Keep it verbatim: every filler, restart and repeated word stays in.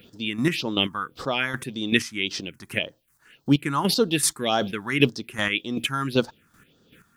the initial number prior to the initiation of decay. We can also describe the rate of decay in terms of